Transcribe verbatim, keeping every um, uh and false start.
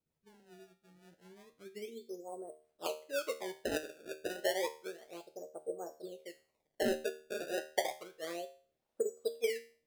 I did use the Walmart outfit and then I had to get a couple months and I said, but I can dry pretty quickly.